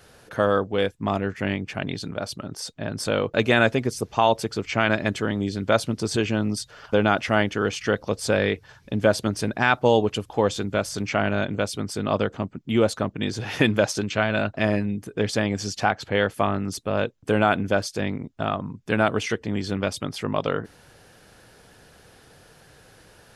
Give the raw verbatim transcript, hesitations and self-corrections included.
occur with monitoring Chinese investments. And so, again, I think it's the politics of China entering these investment decisions. They're not trying to restrict, let's say, investments in Apple, which of course invests in China, investments in other comp- U S companies invest in China. And they're saying this is taxpayer funds, but they're not investing, um, they're not restricting these investments from other